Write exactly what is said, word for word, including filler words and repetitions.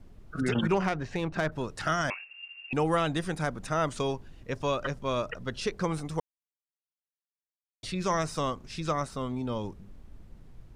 we don't have the same type of time. You know, we're on different type of time. So if a if a if a chick comes into her, she's on some she's on some you know